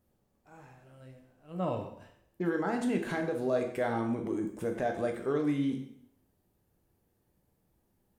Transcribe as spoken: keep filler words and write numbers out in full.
I don't, like, I don't know. It reminds me kind of like um, that, that like early